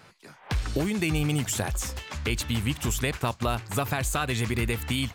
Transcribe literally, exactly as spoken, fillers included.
Oyun deneyimini yükselt. H P Victus Laptop'la zafer sadece bir hedef değil,